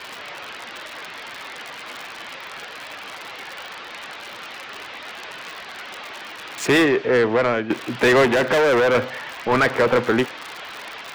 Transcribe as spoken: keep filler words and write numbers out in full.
Sí, eh, bueno, te digo, yo acabo de ver una que otra película